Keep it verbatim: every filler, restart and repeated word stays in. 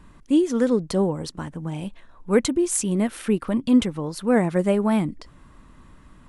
These little doors, by the way, were to be seen at frequent intervals wherever they went.